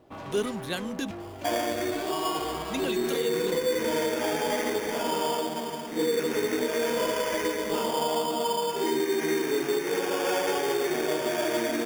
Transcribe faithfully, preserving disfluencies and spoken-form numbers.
വെറും രണ്ട് നിങ്ങൾ ഇത്രയധികം